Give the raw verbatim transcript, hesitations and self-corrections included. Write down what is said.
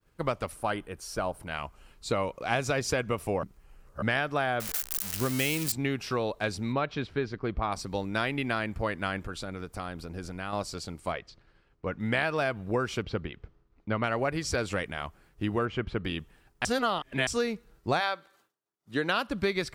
About the fight itself now. So, as I said before, Mad Lab remains neutral as much as physically possible ninety-nine point nine percent of the times in his analysis and fights. But Mad Lab worships Khabib. No matter what he says right now, he worships Khabib. Honestly, Lab, you're not the biggest